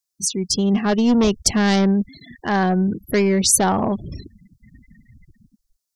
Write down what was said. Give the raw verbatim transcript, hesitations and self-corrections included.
this routine? How do you make time um, for yourself?